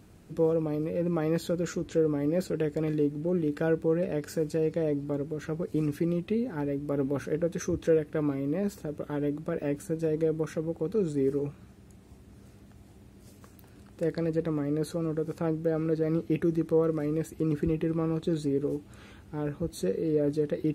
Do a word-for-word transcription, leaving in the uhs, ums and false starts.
Power minus এর minus যত সূত্রের মাইনাস ওটা এখানে লিখবো, লেখার পরে এক্স এর জায়গায় একবার বসাবো ইনফিনিটি আর একবার বসা, এটা হচ্ছে সূত্রের একটা মাইনাস, তারপর আরেকবার এক্স এর জায়গায় বসাবো কত জিরো। তো এখানে যেটা মাইনাস ওয়ান ওটা তো থাকবে, আমরা জানি এ টু দি পাওয়ার মাইনাস ইনফিনিটির মান হচ্ছে জিরো, আর হচ্ছে এই যেটা ই